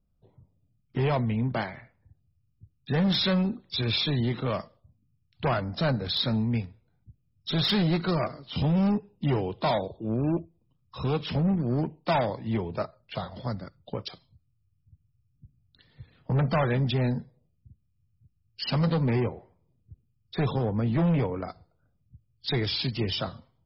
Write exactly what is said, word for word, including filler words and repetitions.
也要明白，人生只是一个短暂的生命，只是一个从有到无和从无到有的转换的过程。我们到人间什么都没有，最后我们拥有了这个世界上